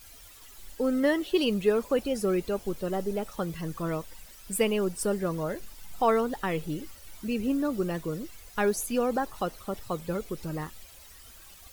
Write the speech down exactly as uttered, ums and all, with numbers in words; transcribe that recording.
উন্নয়নশীল ইন্দ্ৰিয়ৰ সৈতে জড়িত পুতলাবিলাক সন্ধান কৰক, যেনে উজ্জ্বল ৰঙৰ, সৰল আৰ্হি, বিভিন্ন গুণাগুণ আৰু চিঞৰ বা খটখট শব্দৰ পুতলা।